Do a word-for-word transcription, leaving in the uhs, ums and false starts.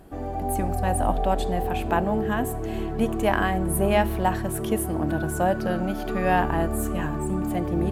beziehungsweise auch dort schnell Verspannung hast, liegt dir ein sehr flaches Kissen unter. Das sollte nicht höher als ja, sieben Zentimeter